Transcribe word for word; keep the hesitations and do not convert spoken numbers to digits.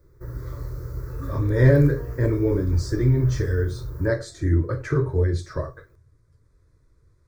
A man and woman sitting in chairs next to a turquoise truck.